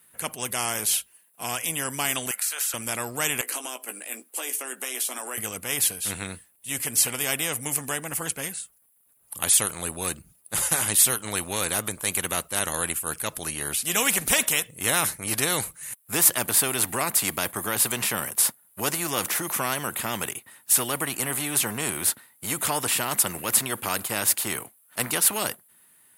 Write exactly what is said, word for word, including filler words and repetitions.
a couple of guys uh, in your minor league system that are ready to come up and, and play third base on a regular basis. Mm-hmm. Do you consider the idea of moving Bregman to first base? I certainly would. I certainly would. I've been thinking about that already for a couple of years. You know we can pick it. Yeah, you do. This episode is brought to you by Progressive Insurance. Whether you love true crime or comedy, celebrity interviews or news, you call the shots on what's in your podcast queue. And guess what?